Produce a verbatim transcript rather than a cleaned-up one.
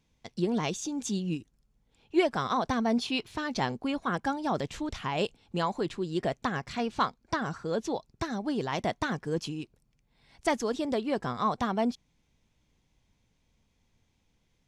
迎来新机遇。粤港澳大湾区发展规划纲要的出台，描绘出一个大开放、大合作、大未来的大格局。在昨天的粤港澳大湾区